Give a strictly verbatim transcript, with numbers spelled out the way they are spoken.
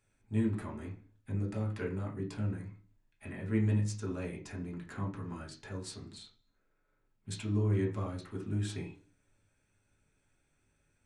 Noon coming, and the doctor not returning, and every minute's delay tending to compromise Tellson's. Mister Lorry advised with Lucy.